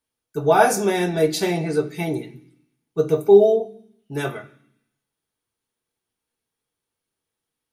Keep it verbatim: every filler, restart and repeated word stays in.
The wise man may change his opinion, but the fool never.